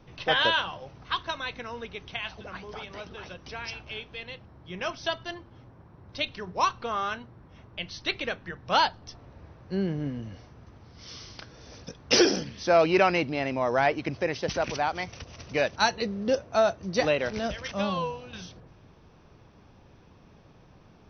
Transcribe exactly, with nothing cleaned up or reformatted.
Cow! How come I can only get cast in a movie unless there's a giant ape in it? You know something? Take your walk on and stick it up your butt. Mm. So you don't need me anymore, right? You can finish this up without me? Good. Uh, uh, Later. No, there he goes. Oh.